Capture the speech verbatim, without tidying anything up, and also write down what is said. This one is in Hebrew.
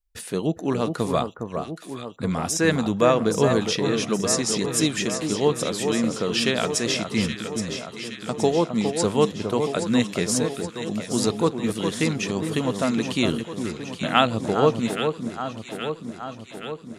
פירוק ולהרכבה. למעשה מדובר באוהל שיש לו בסיס יציב של קירות עשויים קרשי עצי שיטים. הקורות מיוצבות בתוך אדני כסף ומחוזקות בבריחים שהופכים אותן לקיר. מעל הקורות